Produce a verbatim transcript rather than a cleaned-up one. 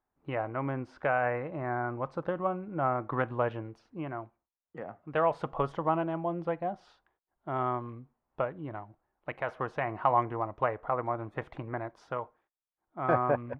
Yeah, No Man's Sky, and what's the third one? Uh, Grid Legends. You know. Yeah. They're all supposed to run on M ones, I guess. Um, but you know, like Casper was saying, how long do you want to play? Probably more than fifteen minutes. So, um,